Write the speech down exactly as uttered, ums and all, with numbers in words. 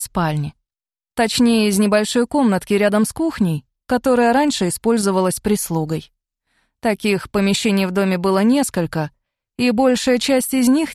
спальни. Точнее, из небольшой комнатки рядом с кухней, которая раньше использовалась прислугой. Таких помещений в доме было несколько, и большая часть из них